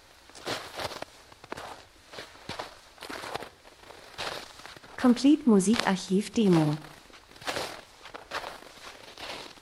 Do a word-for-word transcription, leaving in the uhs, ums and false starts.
Complete Musikarchiv Demo.